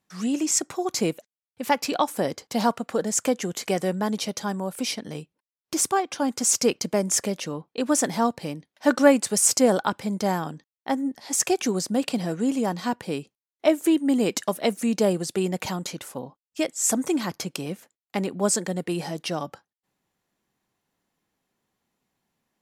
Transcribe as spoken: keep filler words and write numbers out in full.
really supportive. In fact, he offered to help her put her schedule together and manage her time more efficiently. Despite trying to stick to Ben's schedule, it wasn't helping. Her grades were still up and down, and her schedule was making her really unhappy. Every minute of every day was being accounted for, yet something had to give, and it wasn't going to be her job.